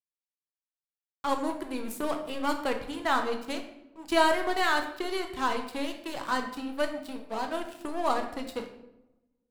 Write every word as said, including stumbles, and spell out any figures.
અમુક દિવસો એવા કઠિન આવે છે જ્યારે મને આશ્ચર્ય થાય છે કે આ જીવન જીવવાનો શું અર્થ છે.